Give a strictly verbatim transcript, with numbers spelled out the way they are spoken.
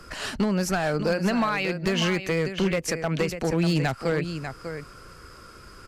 ну не знаю, ну, не, не знаю, мають де, де жити, туляться там десь по руїнах. Десь по руїнах.